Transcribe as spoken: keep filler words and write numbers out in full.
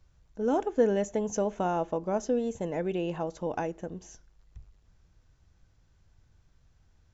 A lot of the listings so far are for groceries and everyday household items.